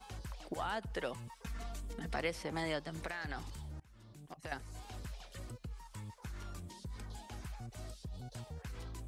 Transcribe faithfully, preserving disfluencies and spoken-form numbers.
cuatro me parece medio temprano. O sea,